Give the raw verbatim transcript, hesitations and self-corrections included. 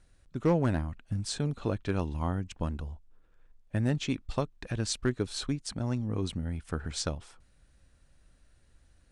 The girl went out and soon collected a large bundle, and then she plucked at a sprig of sweet-smelling rosemary for herself.